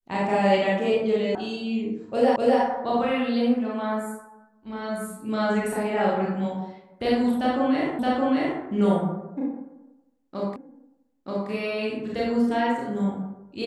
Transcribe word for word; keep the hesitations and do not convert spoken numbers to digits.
Acá era que yo le y, o sea, o sea, voy a poner el ejemplo más, más, más exagerado, porque como, ¿te gusta comer? ¿Te gusta comer? No. Ok, ok, ¿te gusta esto? No.